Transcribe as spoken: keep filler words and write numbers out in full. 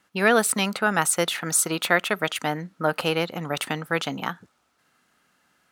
You are listening to a message from City Church of Richmond, located in Richmond, Virginia.